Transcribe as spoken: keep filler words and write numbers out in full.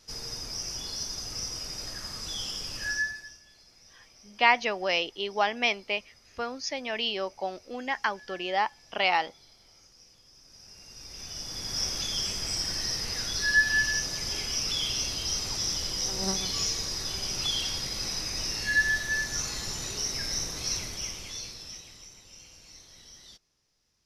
Galloway igualmente fue un señorío con una autoridad real.